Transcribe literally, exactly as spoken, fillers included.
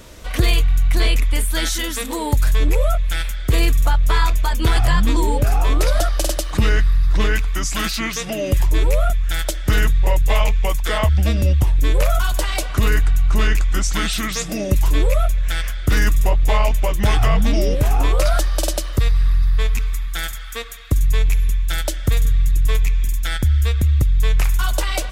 Клик, клик, ты слышишь звук? Ты попал под мой каблук. Клик, клик, ты слышишь звук? Ты попал под каблук. Клик, клик, ты слышишь звук? Ты попал под мой каблук.